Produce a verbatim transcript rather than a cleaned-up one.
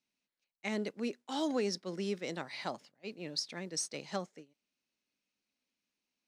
And we always believe in our health, right? You know, s trying to stay healthy.